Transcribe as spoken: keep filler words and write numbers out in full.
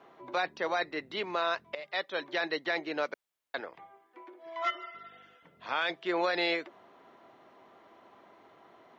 batte wadde dimma e etol jande janginoɓe no hanki woni